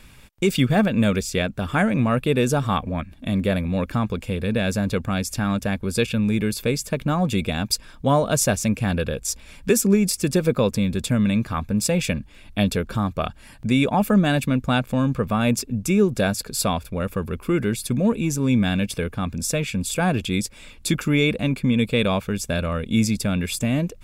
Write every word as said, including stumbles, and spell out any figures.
If you haven't noticed yet, the hiring market is a hot one and getting more complicated as enterprise talent acquisition leaders face technology gaps while assessing candidates. This leads to difficulty in determining compensation. Enter Compa. The offer management platform provides deal desk software for recruiters to more easily manage their compensation strategies, to create and communicate offers that are easy to understand